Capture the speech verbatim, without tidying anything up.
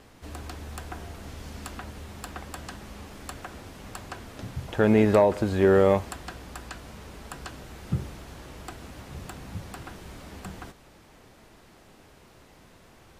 Turn these all to zero.